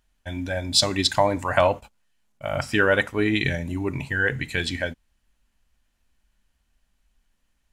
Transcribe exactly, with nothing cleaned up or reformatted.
and then somebody's calling for help, uh, theoretically, and you wouldn't hear it because you had